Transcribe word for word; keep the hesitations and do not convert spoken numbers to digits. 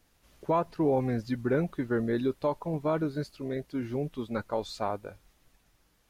Quatro homens de branco e vermelho tocam vários instrumentos juntos na calçada.